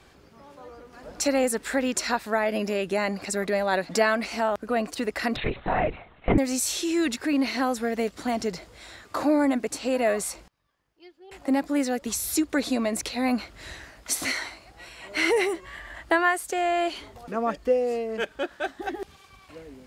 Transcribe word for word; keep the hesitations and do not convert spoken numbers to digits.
Today is a pretty tough riding day again because we're doing a lot of downhill. We're going through the countryside. And there's these huge green hills where they've planted corn and potatoes. The Nepalese are like these superhumans carrying... Namaste! Namaste!